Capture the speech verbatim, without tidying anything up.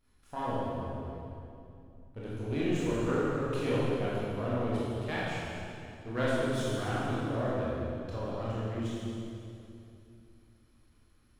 following them. But if the leaders were hurt or killed after the runaways were captured, the rest would surround and guard them until the hunter reached them.